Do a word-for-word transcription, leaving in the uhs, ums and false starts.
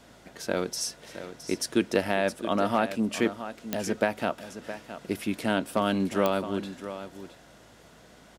So it's it's good to have on a hiking trip as a backup if you can't find dry wood.